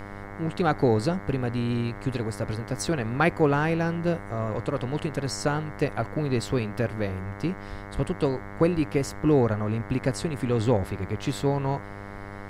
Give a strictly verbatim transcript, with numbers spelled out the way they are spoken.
Ultima cosa, prima di chiudere questa presentazione, Michael Hyland, uh, ho trovato molto interessante alcuni dei suoi interventi, soprattutto quelli che esplorano le implicazioni filosofiche che ci sono